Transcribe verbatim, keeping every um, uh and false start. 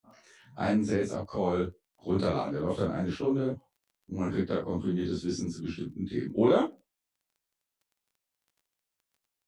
einen Sales-Up-Call runterladen. Der läuft dann eine Stunde und man kriegt da komprimiertes Wissen zu bestimmten Themen. Oder